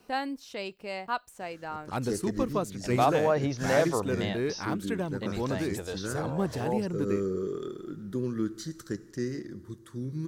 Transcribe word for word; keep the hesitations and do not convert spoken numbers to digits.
Turn shaker upside down. அந்த super fast ட்ரெயின்ல பாரிஸ்ல இருந்து ஆம்ஸ்டர்டாமுக்கு போனது செம்ம ஜாலியா இருந்தது. Dont le titre était Boutoum